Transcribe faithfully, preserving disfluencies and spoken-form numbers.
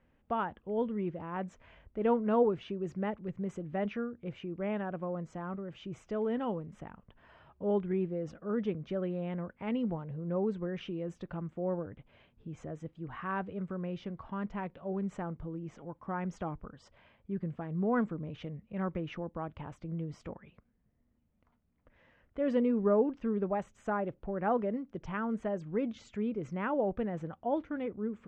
But, Old Reeve adds, they don't know if she was met with misadventure, if she ran out of Owen Sound, or if she's still in Owen Sound. Old Reeve is urging Gillian or anyone who knows where she is to come forward. He says if you have information, contact Owen Sound Police or Crime Stoppers. You can find more information in our Bayshore Broadcasting news story. There's a new road through the west side of Port Elgin. The town says Ridge Street is now open as an alternate route